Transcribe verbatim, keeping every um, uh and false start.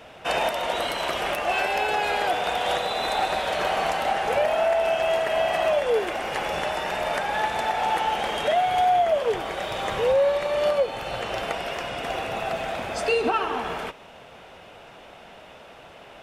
Steve Howe.